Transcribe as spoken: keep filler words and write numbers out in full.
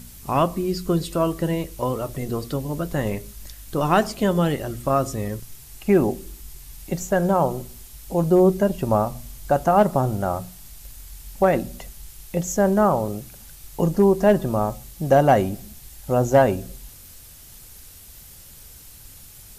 आप भी इसको इंस्टॉल करें और अपने दोस्तों को बताएं। तो आज के हमारे अल्फाज हैं Q, it's a noun, Urdu तर्जुमा कतार बांधना। क्वेल्ट, इट्स अ नाउन, उर्दू तर्जुमा दलाई, रज़ाई।